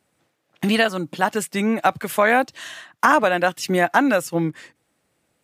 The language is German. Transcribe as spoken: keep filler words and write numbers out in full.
wieder so ein plattes Ding abgefeuert. Aber dann dachte ich mir andersrum,